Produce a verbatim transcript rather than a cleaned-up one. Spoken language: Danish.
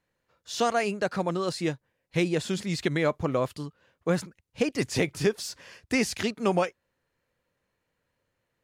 Så er der en, der kommer ned og siger, hey, jeg synes lige, I skal med op på loftet. Hvor jeg sådan, hey detectives, det er skridt nummer